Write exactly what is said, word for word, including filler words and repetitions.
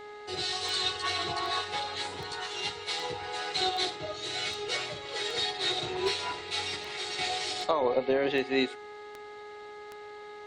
Oh, there's these